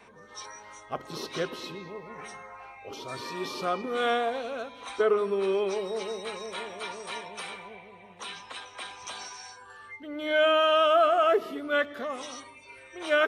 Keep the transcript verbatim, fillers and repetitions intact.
απ' τη σκέψη μου όσα ζήσαμε περνώ. Μια γυναίκα, μια